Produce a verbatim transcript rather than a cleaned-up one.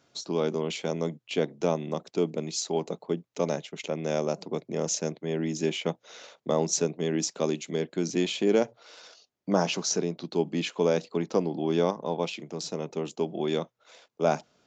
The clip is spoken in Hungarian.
tulajdonosának, Jack Dunnnak többen is szóltak, hogy tanácsos lenne ellátogatni a Saint Mary's és a Mount Saint Mary's College mérkőzésére. Mások szerint utóbbi iskola egykori tanulója, a Washington Senators dobója lát